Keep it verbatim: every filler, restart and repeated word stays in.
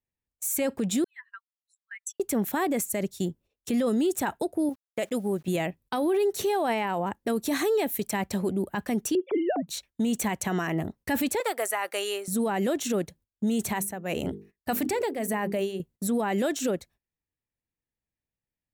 sai ku juya hagu zuwa titin Fadar Sarki, kilomita uku da ɗigo biyar. A wurin kewayawa, ɗauki hanyar fita ta hudu akan titin Lodge, mita tamanin. Ka fita daga zagaye zuwa Lodge Road, mita saba'in. Ka fita daga zagaye zuwa Lodge Road,